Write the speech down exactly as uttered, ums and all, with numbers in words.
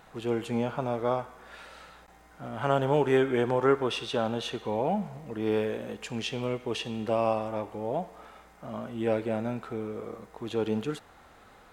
구절 중에 하나가 하나님은 우리의 외모를 보시지 않으시고 우리의 중심을 보신다라고 이야기하는 그 구절인 줄